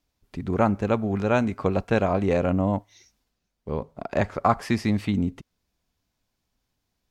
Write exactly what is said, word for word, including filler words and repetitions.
durante la bull run i collaterali erano oh, Axis Infinity.